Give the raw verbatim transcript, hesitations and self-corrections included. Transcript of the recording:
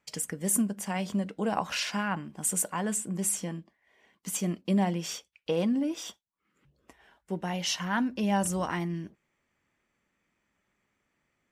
das Gewissen bezeichnet oder auch Scham. Das ist alles ein bisschen, bisschen innerlich ähnlich, wobei Scham eher so ein